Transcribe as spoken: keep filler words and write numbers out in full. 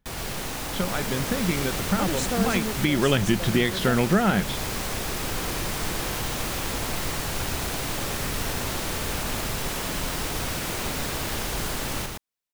So I've been thinking that the problem might be related to the external drives.